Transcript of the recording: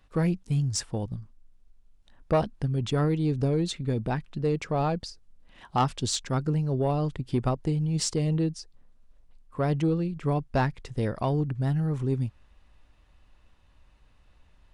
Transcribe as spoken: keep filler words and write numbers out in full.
great things for them. But the majority of those who go back to their tribes, after struggling a while to keep up their new standards, gradually drop back to their old manner of living.